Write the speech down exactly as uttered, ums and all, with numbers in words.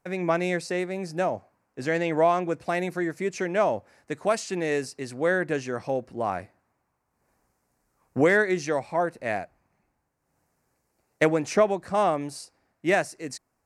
having money or savings? No. Is there anything wrong with planning for your future? No. The question is, is where does your hope lie? Where is your heart at? And when trouble comes, yes, it's